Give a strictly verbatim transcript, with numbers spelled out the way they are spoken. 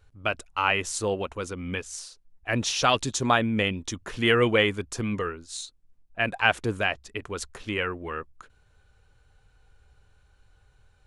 But I saw what was amiss, and shouted to my men to clear away the timbers, and after that it was clear work.